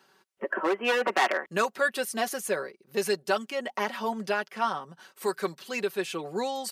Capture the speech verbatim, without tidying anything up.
The cozier, the better. No purchase necessary. Visit Dunkin At Home dot com for complete official rules,